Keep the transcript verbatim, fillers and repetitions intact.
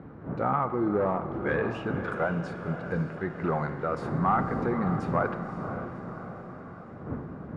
darüber, welche Trends und Entwicklungen das Marketing in zweiter